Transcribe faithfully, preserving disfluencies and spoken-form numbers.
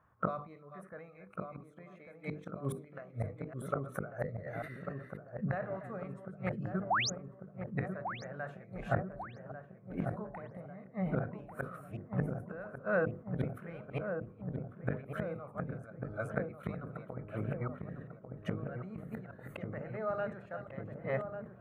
तो आप ये नोटिस करेंगे कि दूसरे शेर के जो दूसरी लाइन है, एक दूसरा मसला है, दैट आल्सो एंड्स विद ए, जैसा कि पहला शेर है, इसको कहते हैं Latif, the refrain, the refrain of the refrain of the poetry. जो लतीफ के पहले वाला जो शब्द है